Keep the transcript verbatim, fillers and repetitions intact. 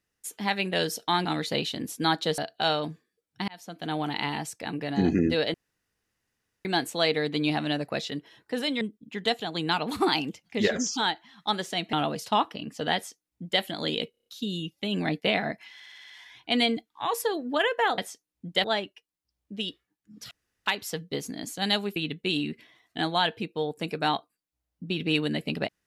having those on conversations, not just, oh, I have something I want to ask, I'm going to mm-hmm. do it. And three months later, then you have another question, because then you're you're definitely not aligned, because yes. you're not on the same, not always talking. So that's definitely a key thing right there. And then also, what about that's like the types of business? I know with B two B, and a lot of people think about B two B when they think about